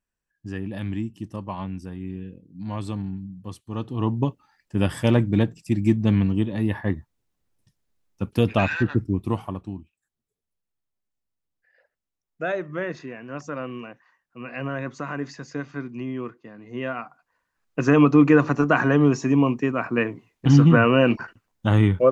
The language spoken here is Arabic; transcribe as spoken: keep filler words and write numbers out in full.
زي الامريكي طبعا، زي معظم باسبورات اوروبا، تدخلك بلاد كتير جدا من غير اي حاجه. انت بتقطع التيكت وتروح على طول. طيب ماشي، يعني مثلا انا أنا بصراحه نفسي اسافر نيويورك، يعني هي زي ما تقول كده فتاة احلامي، بس دي منطقه احلامي بس في امان. ايوه.